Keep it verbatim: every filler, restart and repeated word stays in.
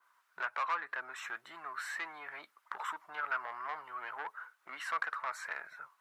La parole est à Monsieur Dino Cinieri, pour soutenir l'amendement numéro huit cent quatre-vingt-seize.